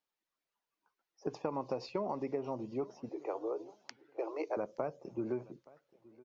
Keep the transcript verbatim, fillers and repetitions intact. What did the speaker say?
Cette fermentation, en dégageant du dioxyde de carbone, permet à la pâte de lever.